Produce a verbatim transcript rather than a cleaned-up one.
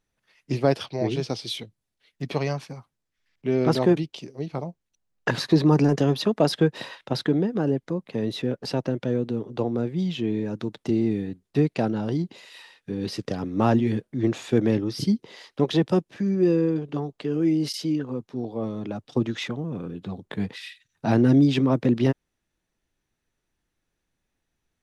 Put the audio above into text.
Il va être mangé, Oui. ça c'est sûr. Il peut rien faire. Le, Parce leur que, bic, oui, pardon. excuse-moi de l'interruption, parce que, parce que même à l'époque, à une cer- certaine période dans dans ma vie, j'ai adopté euh, deux canaris. Euh, c'était un mâle, et une femelle aussi. Donc, j'ai pas pu euh, donc réussir pour euh, la production. Euh, donc, euh, un ami, je me rappelle bien,